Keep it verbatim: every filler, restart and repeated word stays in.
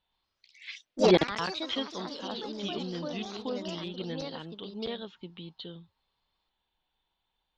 Die Antarktis umfasst die um den Südpol gelegenen Land- und Meeresgebiete.